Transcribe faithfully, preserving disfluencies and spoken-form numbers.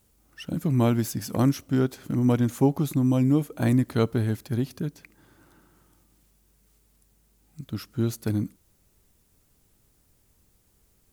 Schau einfach mal, wie es sich anspürt, wenn man mal den Fokus nochmal nur auf eine Körperhälfte richtet. Und du spürst deinen